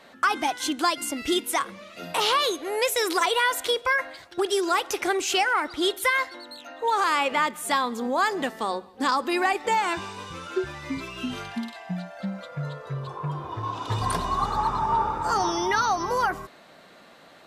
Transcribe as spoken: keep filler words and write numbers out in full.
I bet she'd like some pizza. Hey, Missus Lighthouse Keeper, would you like to come share our pizza? Why, that sounds wonderful. I'll be right there. Oh no, more